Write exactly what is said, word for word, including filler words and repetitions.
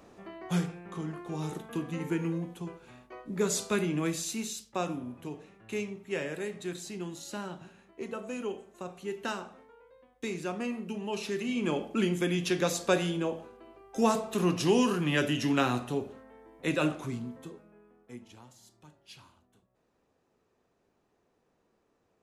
Ecco il quarto divenuto. Gasparino è sì sparuto che in pie reggersi non sa, e davvero fa pietà. Pesa men d'un moscerino l'infelice Gasparino. Quattro giorni ha digiunato e dal quinto è già spacciato.